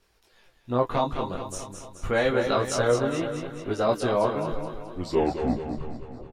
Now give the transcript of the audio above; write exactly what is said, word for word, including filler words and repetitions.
No compliments. Pray without ceremony, without the organ. Without